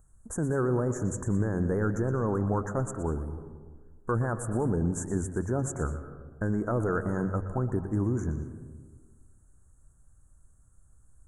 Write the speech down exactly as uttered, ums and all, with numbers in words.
In their relations to men, they are generally more trustworthy. Perhaps woman's is the juster, and the other an appointed illusion.